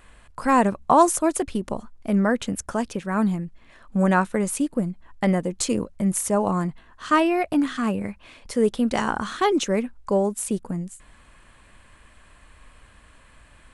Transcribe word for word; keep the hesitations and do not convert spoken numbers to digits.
A crowd of all sorts of people and merchants collected round him. One offered a sequin, another two, and so on, higher and higher, till they came to a hundred gold sequins.